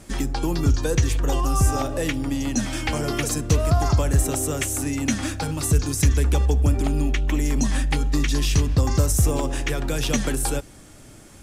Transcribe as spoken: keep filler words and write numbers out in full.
Que tu me pedes pra dançar, ei mina. Para você toque tu parece assassina. Mesmo seduzir daqui a pouco entro no clima. E o D J chuta o da só e a gaja percebe.